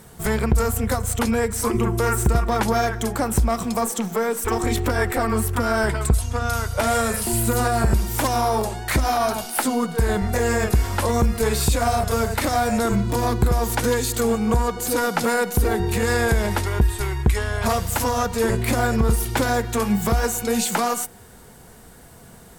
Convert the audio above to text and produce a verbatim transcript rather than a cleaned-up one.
Währenddessen kannst du nix und du bist dabei wack. Du kannst machen was du willst, doch ich pay kein Respekt. S N V K zu dem E und ich habe keinen Bock auf dich, du Nutte, bitte geh. Hab vor dir keinen Respekt und weiß nicht was